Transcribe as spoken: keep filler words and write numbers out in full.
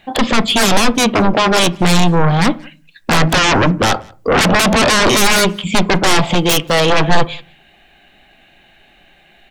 तो सच ही है ना कि तुमको वो इतना ही वो है, तो अपने किसी को पैसे देकर या फिर